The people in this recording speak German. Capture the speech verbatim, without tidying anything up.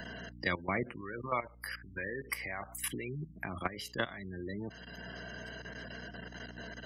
Der White River Quellkerpfling erreichte eine Länge